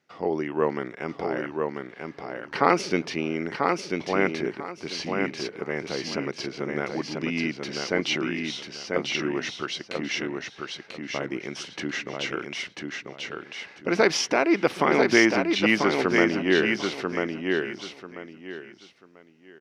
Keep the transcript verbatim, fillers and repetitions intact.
Holy Roman Empire. Holy Roman Empire. Constantine, Constantine planted the seeds of anti-Semitism that would lead to centuries of Jewish persecution by the institutional church. But as I've studied the final days of Jesus for many years,